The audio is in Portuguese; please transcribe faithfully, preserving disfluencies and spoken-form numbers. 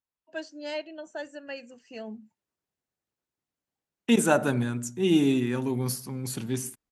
poupas dinheiro e não sais a meio do filme. Exatamente. E alugam-se um serviço